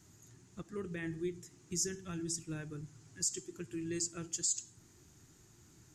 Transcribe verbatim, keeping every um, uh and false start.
Upload bandwidth isn't always reliable, as typical relays are just